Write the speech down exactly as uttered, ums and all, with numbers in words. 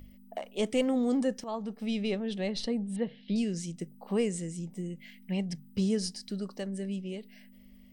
até no mundo atual do que vivemos, não é? Cheio de desafios e de coisas e de, não é? De peso de tudo o que estamos a viver,